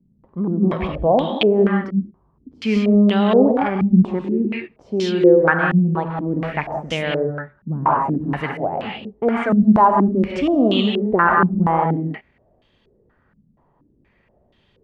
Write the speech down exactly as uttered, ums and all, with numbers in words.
more people. And to know and contribute to their running, like how it affects their lives in a positive way. And so in twenty fifteen, that was when